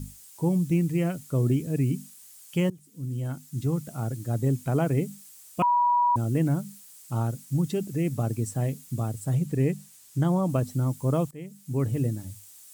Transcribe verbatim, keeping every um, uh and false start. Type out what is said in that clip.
ᱠᱚᱢ ᱫᱤᱱ ᱨᱮᱭᱟᱜ ᱠᱟᱹᱣᱰᱤ ᱟᱹᱨᱤ ᱠᱮᱞᱥ ᱩᱱᱤᱭᱟᱜ ᱡᱳᱴ ᱟᱨ ᱜᱟᱫᱮᱞ ᱛᱟᱞᱟᱨᱮ ᱵᱮᱱᱟᱣ ᱞᱮᱱᱟ ᱟᱨ ᱢᱩᱪᱟᱹᱫ ᱨᱮ ᱵᱟᱨᱜᱮᱥᱟᱭ ᱵᱟᱨ ᱥᱟᱹᱦᱤᱛ ᱨᱮ ᱱᱟᱣᱟ ᱵᱟᱪᱷᱱᱟᱣ ᱠᱚᱨᱟᱣ ᱛᱮ ᱵᱚᱲᱦᱮ ᱞᱮᱱᱟᱭ ᱾